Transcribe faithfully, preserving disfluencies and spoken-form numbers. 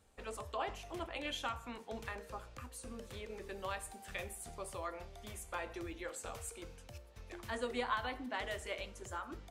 etwas auf Deutsch und auf Englisch schaffen, um einfach absolut jeden mit den neuesten Trends zu versorgen, die es bei Do-It-Yourselfs gibt. Ja. Also wir arbeiten beide sehr eng zusammen.